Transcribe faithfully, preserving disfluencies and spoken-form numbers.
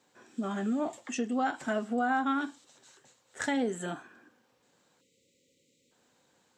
Normalement, je dois avoir treize.